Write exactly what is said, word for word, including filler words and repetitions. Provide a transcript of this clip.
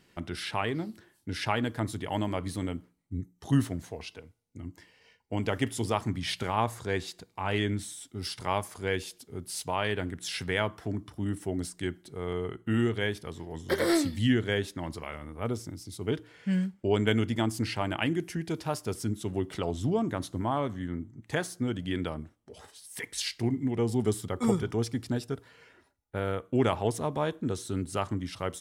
Scheine. Eine Scheine kannst du dir auch nochmal wie so eine Prüfung vorstellen. Ne? Und da gibt es so Sachen wie Strafrecht eins, Strafrecht zwei, dann gibt es Schwerpunktprüfung, es gibt äh, Ölrecht, also so Zivilrecht und so weiter. Das ist nicht so wild. Hm. Und wenn du die ganzen Scheine eingetütet hast, das sind sowohl Klausuren, ganz normal, wie ein Test, ne? Die gehen dann boah, sechs Stunden oder so, wirst du da komplett uh. durchgeknechtet. Äh, oder Hausarbeiten, das sind Sachen, die schreibst